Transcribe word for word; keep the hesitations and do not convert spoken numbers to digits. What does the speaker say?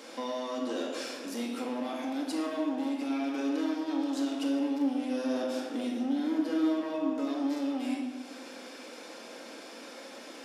ذكر رحمة ربك عبده زكريا إذ نادى